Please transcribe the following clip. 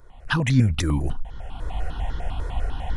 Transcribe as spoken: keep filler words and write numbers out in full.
How do you do?